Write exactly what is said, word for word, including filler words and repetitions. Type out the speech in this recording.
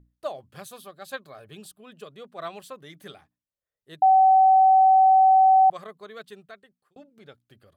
ତ ଅଭ୍ୟାସ ସକାଶେ ଡ୍ରାଇଭିଂ ସ୍କୁଲ ଯଦିଓ ପରାମର୍ଶ ଦେଇଥିଲା, ଏ ବ୍ୟବହାର କରିବା ଚିନ୍ତାଟି ଖୁବ୍ ବିରକ୍ତିକର।